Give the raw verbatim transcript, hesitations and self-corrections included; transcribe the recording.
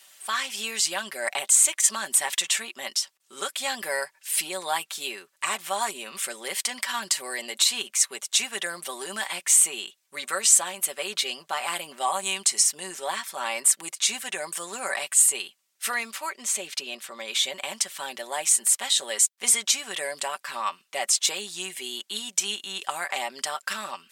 Five years younger at six months after treatment. Look younger, feel like you. Add volume for lift and contour in the cheeks with Juvederm Voluma X C. Reverse signs of aging by adding volume to smooth laugh lines with Juvederm Volure X C. For important safety information and to find a licensed specialist, visit Juvederm dot com. That's J U V E D E R M dot com.